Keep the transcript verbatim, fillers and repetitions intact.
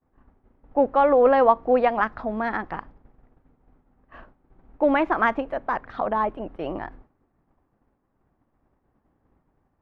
กูก็รู้เลยว่ากูยังรักเขามากอะกูไม่สามารถที่จะตัดเขาได้จริงๆอะ